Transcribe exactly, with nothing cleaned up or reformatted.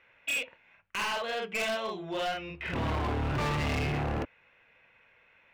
I will go one call.